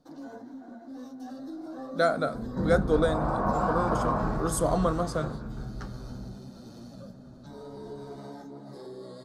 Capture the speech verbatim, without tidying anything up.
لا لا بجد والله، مكرونه بشاميل، رز معمر مثلا.